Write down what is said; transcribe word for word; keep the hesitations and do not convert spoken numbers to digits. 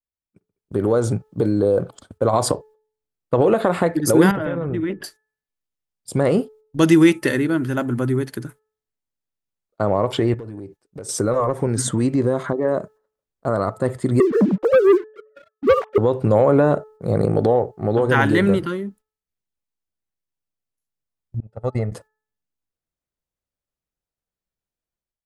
بالوزن بال... بالعصب. طب اقول لك على حاجه، لو انت اسمها بادي فعلا. ويت. اسمها ايه؟ بادي ويت تقريبا، بتلعب بالبادي ويت كده. انا ما اعرفش ايه بودي ويت، بس اللي انا اعرفه ان السويدي ده حاجه انا لعبتها كتير جدا. بطن عقله، يعني موضوع موضوع طب جامد تعلمني جدا. طيب. انت فاضي امتى؟